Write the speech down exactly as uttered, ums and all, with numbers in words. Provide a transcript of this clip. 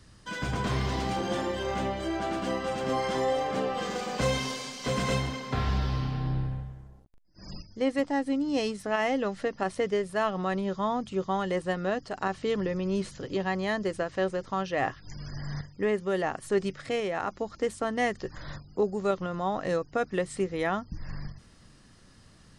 Les États-Unis et Israël ont fait passer des armes en Iran durant les émeutes, affirme le ministre iranien des Affaires étrangères. Le Hezbollah se dit prêt à apporter son aide au gouvernement et au peuple syrien.